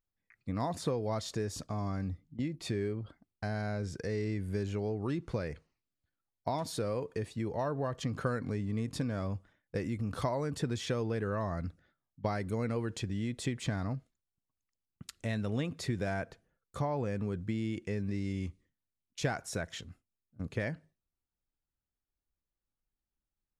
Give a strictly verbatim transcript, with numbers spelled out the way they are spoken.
You can also watch this on YouTube as a visual replay. Also, if you are watching currently, you need to know that you can call into the show later on by going over to the YouTube channel, and the link to that call in would be in the chat section. Okay.